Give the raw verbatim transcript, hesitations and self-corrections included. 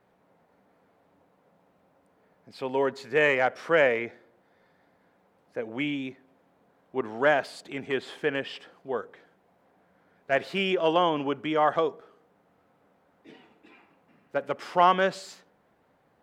And so, Lord, today I pray that we would rest in His finished work, that He alone would be our hope, that the promise